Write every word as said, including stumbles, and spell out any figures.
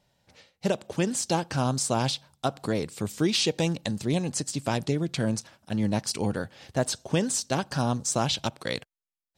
Hit up quince.com slash upgrade for free shipping and three sixty-five day returns on your next order. That's quince.com slash upgrade.